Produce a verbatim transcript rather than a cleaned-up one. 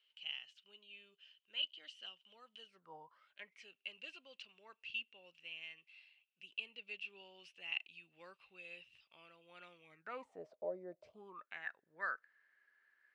podcast, when you make yourself more visible and to and visible to more people than the individuals that you work with on a one-on-one basis or your team at work.